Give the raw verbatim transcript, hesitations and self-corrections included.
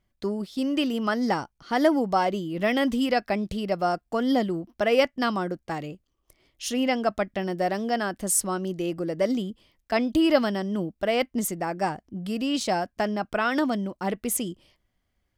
ತು ಹಿಂದಿಲಿ ಮಲ್ಲ ಹಲವು ಬಾರಿ ರಣಧೀರ ಕಂಠೀರವ ಕೊಲ್ಲಲು ಪ್ರಯತ್ನ ಮಾಡುತ್ತಾರೆ. ಶ್ರೀರಂಗಪಟ್ಟಣದ ರಂಗನಾಥಸ್ವಾಮಿ ದೇಗುಲದಲ್ಲಿ ಕಂಠೀರವನನ್ನು ಪ್ರಯತ್ನಿಸಿದಾಗ ಗಿರೀಶ ತನ್ನ ಪ್ರಾಣವನ್ನು ಅರ್ಪಿಸಿ